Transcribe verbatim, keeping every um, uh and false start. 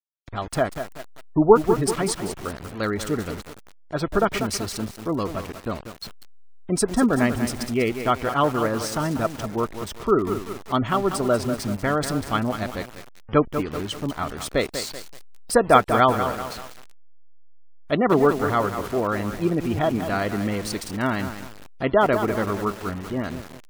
Caltech, who worked with his high school friend, Larry Sturtevant, as a production assistant for low-budget films. In September nineteen sixty-eight, Doctor Alvarez signed up to work as crew on Howard Zalesnik's embarrassing final epic, Dope Dealers from Outer Space. Said Doctor Alvarez, "I'd never worked for Howard before, and even if he hadn't died in May of sixty-nine, I doubt I would have ever worked for him again.